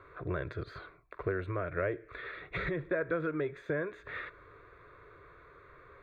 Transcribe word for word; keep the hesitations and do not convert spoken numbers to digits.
The lens is clear as mud, right? If that doesn't make sense,